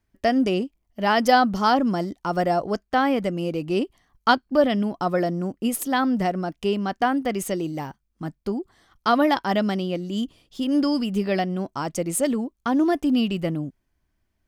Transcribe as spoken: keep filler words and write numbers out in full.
ತಂದೆ ರಾಜಾ ಭಾರ್‌ಮಲ್ ಅವರ ಒತ್ತಾಯದ ಮೇರೆಗೆ, ಅಕ್ಬರನು ಅವಳನ್ನು ಇಸ್ಲಾಂ ಧರ್ಮಕ್ಕೆ ಮತಾಂತರಿಸಲಿಲ್ಲ ಮತ್ತು ಅವಳ ಅರಮನೆಯಲ್ಲಿ ಹಿಂದೂ ವಿಧಿಗಳನ್ನು ಆಚರಿಸಲು ಅನುಮತಿ ನೀಡಿದನು.